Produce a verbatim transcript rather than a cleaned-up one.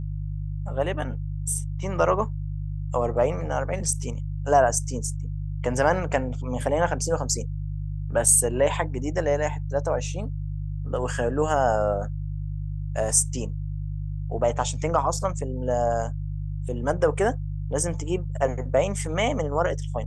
غالبا ستين درجة، أو أربعين، من أربعين لستين. لا لا، ستين ستين. كان زمان كان مخلينا خمسين وخمسين، بس اللائحة الجديدة اللي هي لائحة تلاتة وعشرين بقوا يخلوها آه، ستين. وبقت عشان تنجح أصلا في ال- في المادة وكده لازم تجيب أربعين في المية من ورقة الفاينل.